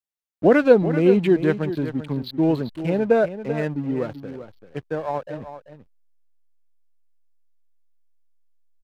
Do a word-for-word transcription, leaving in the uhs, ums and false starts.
What are the what major, are the major differences, differences between schools in Canada, Canada and the U S A, and the U S A, if there are any?